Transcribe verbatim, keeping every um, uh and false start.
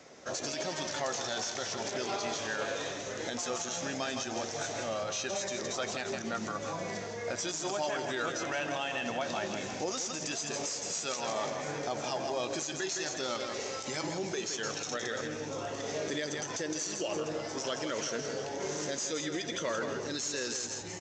Because it comes with cards that has special abilities here, and so it just reminds you what uh, ships do, because I can't remember. And so this is the following here. What's the red line and the white line mean? Well, this is the distance. So, uh, how well, because you basically have to, you have a home base here, right here. Then you have to pretend this is water. It's like an ocean. And so you read the card, and it says,